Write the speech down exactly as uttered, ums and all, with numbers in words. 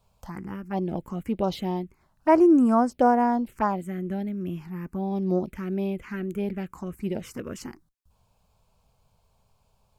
طلب و ناکافی باشند، ولی نیاز دارند فرزندان مهربان، معتمد، همدل و کافی داشته باشند.